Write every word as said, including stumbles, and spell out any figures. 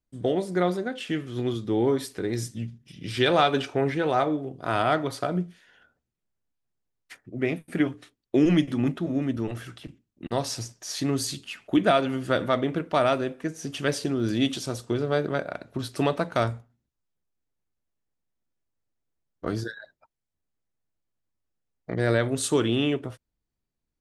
bons graus negativos, uns dois, três, de, de gelada, de congelar o- a água, sabe? Bem frio. Úmido, muito úmido, um frio que. Nossa, sinusite. Cuidado, viu? vai, vai bem preparado aí, porque se tiver sinusite, essas coisas, vai, vai, costuma atacar. Pois é. É, leva um sorinho pra.